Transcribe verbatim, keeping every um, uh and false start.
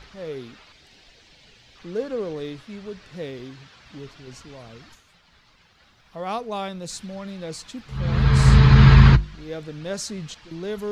pay. Literally, he would pay with his life. Our outline this morning has two points. We have the message delivered.